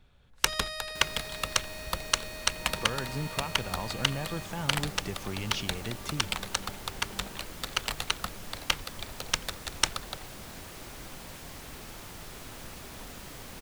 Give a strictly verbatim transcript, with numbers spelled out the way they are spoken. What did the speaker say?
Birds and crocodiles are never found with differentiated teeth.